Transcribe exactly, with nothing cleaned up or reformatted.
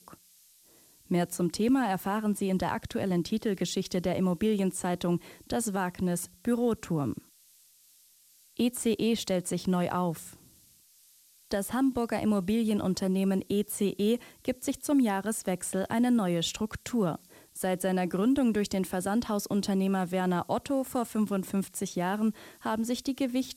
Mehr zum Thema erfahren Sie in der aktuellen Titelgeschichte der Immobilienzeitung Das Wagnis Büroturm. E C E stellt sich neu auf. Das Hamburger Immobilienunternehmen E C E gibt sich zum Jahreswechsel eine neue Struktur. Seit seiner Gründung durch den Versandhausunternehmer Werner Otto vor fünfundfünfzig Jahren haben sich die Gewichte